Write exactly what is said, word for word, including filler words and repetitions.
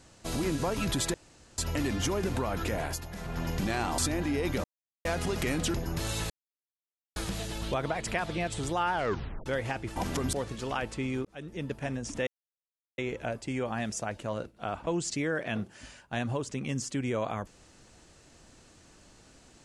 We invite you to stay and enjoy the broadcast. Now, San Diego Catholic Answers. Welcome back to Catholic Answers Live. Very happy from fourth of July to you, Independence Day uh, to you. I am Cy Kellett, uh, host here, and I am hosting in studio our